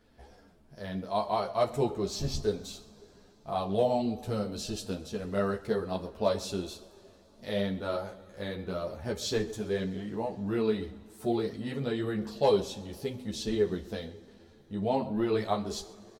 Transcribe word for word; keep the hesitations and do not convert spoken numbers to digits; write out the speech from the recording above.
And I, I, I've talked to assistants, uh, long-term assistants in America and other places, and uh, and uh, have said to them, you won't really fully, even though you're in close and you think you see everything, you won't really understand.